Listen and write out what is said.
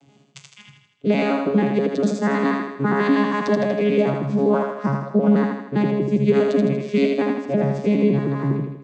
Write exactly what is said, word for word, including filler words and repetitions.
Leo kuna joto sana, maana hata dalili ya mvua hakuna, na nyuzi joto imefika thelathini na nane.